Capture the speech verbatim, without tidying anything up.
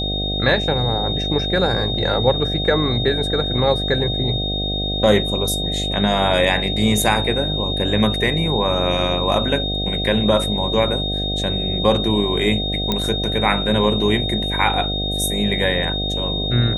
ماشي، انا ما عنديش مشكله يعني، انا برضو في كام بيزنس كده في دماغي عاوز اتكلم فيه. طيب خلاص ماشي، انا يعني اديني ساعة كده وهكلمك تاني و... وقابلك ونتكلم بقى في الموضوع ده، عشان برضو ايه بيكون خطة كده عندنا برضو يمكن تتحقق في السنين اللي جاية يعني ان شاء الله. امم